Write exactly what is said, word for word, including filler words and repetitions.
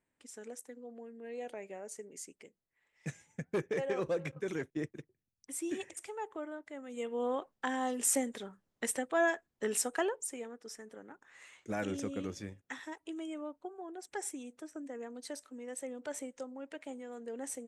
Quizás las tengo muy, muy arraigadas en mi psique. Pero ¿O a qué te refieres? sí, es que me acuerdo que me llevó al centro. Está para el Zócalo, se llama tu centro, ¿no? Claro, el Zócalo, Y, sí. ajá, y me llevó como unos pasillitos donde había muchas comidas. Había un pasillito muy pequeño donde una señora